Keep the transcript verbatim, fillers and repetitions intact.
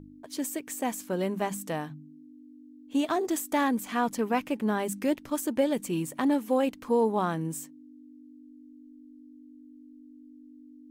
such a successful investor. He understands how to recognize good possibilities and avoid poor ones.